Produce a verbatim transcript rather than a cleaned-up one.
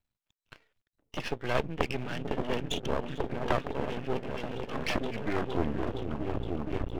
Die verbleibende Gemeinde Lensdorf-Dachau wurde von den Stadtwerken